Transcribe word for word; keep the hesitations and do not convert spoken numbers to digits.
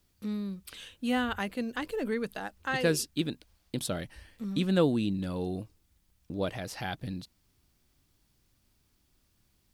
Mm. Yeah, I can I can agree with that. Because I... even, I'm sorry, mm-hmm. even though we know what has happened